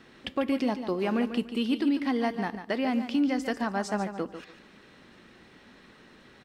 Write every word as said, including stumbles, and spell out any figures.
चटपटीत लागतो, यामुळे कितीही तुम्ही खाल्लात ना तरी आणखीन जास्त खावासा वाटतो।